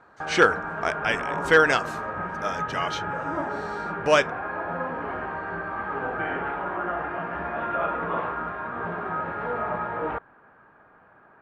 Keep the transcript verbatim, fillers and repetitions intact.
Sure, I, I, fair enough, uh, Josh. But